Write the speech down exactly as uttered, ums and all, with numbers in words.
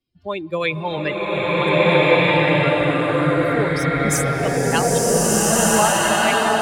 Point going home at four, so we slept on the couch.